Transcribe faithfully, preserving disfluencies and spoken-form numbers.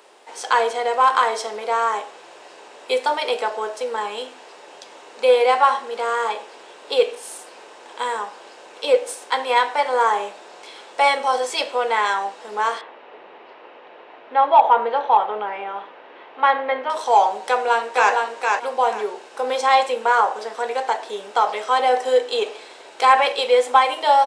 ไอใช้ได้ปะไอใช้ไม่ได้ it ต้องเป็นเอกพจน์จริงไหม they ได้ปะไม่ได้ it's อ้าว it's อันเนี้ยเป็นอะไรเป็น possessive pronoun เห็นปะน้องบอกความเป็นเจ้าของตรงไหนอ่ะมันเป็นเจ้าของกำลังกัดลูกบอลอยู่ก็ไม่ใช่จริงเปล่าเพราะฉะนั้นข้อนี้ก็ตัดทิ้งตอบในข้อเดียวคือ it กลายเป็น it is biting the